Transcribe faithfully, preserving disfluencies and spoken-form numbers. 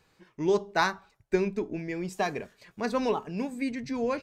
lotar tanto o meu Instagram. Mas vamos lá, no vídeo de hoje